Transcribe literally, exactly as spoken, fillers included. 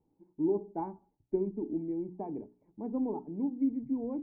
lotar tanto o meu Instagram. Mas vamos lá, no vídeo de hoje